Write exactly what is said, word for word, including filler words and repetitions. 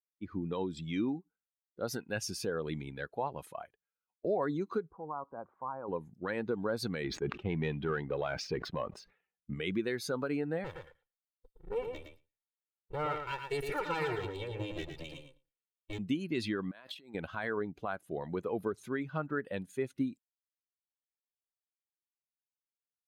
who knows you doesn't necessarily mean they're qualified. Or you could pull out that file of random resumes that came in during the last six months. Maybe there's somebody in there. Maybe. Now, if you're hiring, you need Indeed. Indeed is your matching and hiring platform with over three hundred fifty